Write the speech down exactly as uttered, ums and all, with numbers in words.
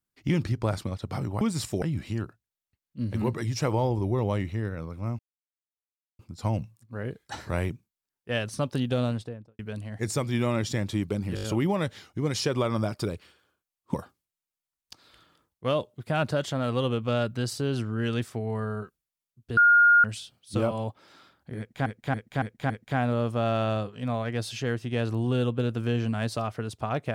Even people ask me all the time, Bobby, why, who is this for? Why are you here? Mm-hmm. Like, what, you travel all over the world. Why are you here? I was like, well, it's home. Right. Right. Yeah, it's something you don't understand until you've been here. It's something you don't understand until you've been here. Yeah. So we want to we want to shed light on that today. Sure. Well, we kind of touched on it a little bit, but this is really for business. So yep. kind of, kind of, kind of, kind of, uh, you know, I guess to share with you guys a little bit of the vision I saw for this podcast.